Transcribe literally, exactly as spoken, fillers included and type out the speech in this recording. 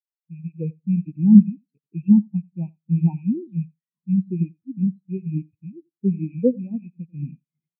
L'anniversaire de l'indique Jean-François Jarige, on se le dit bien sûr le prix que le lauréat de cette année.